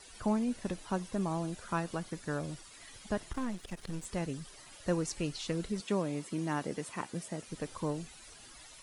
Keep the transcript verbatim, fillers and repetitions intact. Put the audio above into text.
Corny could have hugged them all and cried like a girl, but pride kept him steady, though his face showed his joy as he nodded his hatless head with a crow.